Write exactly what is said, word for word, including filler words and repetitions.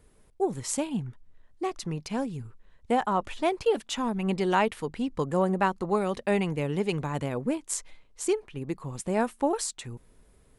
All the same, let me tell you, there are plenty of charming and delightful people going about the world earning their living by their wits, simply because they are forced to.